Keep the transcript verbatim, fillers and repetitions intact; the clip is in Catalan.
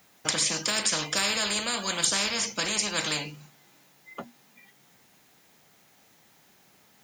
Altres ciutats: El Caire, Lima, Buenos Aires, París i Berlín.